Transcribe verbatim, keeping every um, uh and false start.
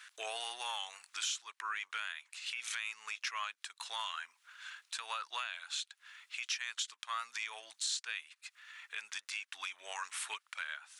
All along the slippery bank he vainly tried to climb, till at last he chanced upon the old stake and the deeply worn footpath.